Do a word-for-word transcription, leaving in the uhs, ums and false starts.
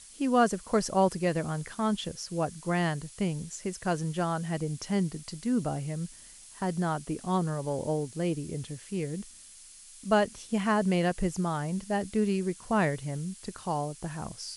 He was, of course, altogether unconscious what grand things his cousin John had intended to do by him, had not the honourable old lady interfered, but he had made up his mind that duty required him to call at the house.